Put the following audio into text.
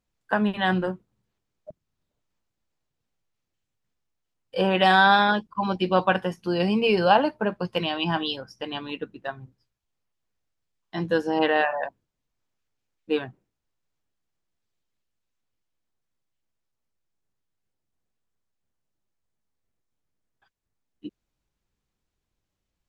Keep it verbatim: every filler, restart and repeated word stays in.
caminando. Era como tipo aparte estudios individuales, pero pues tenía mis amigos, tenía mi grupito de amigos. Entonces era, dime,